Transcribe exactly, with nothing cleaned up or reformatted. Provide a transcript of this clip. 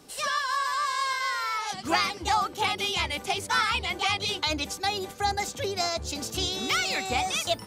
Grand old candy, and it tastes fine and dandy. And it's made from a street urchin's teeth. Now you're getting it. If